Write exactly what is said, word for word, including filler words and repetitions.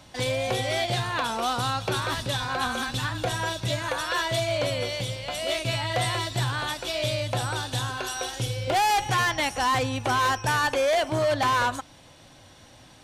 बाता दे बोला